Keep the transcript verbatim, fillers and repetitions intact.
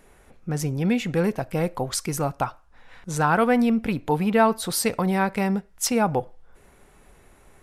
Mezi nimiž byly také kousky zlata. Zároveň jim prý povídal cosi o nějakém ciabo.